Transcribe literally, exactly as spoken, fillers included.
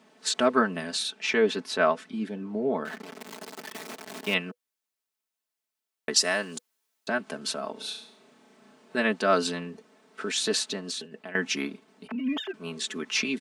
Stubbornness shows itself even more in ends present themselves than it does in persistence and energy it means to achieve.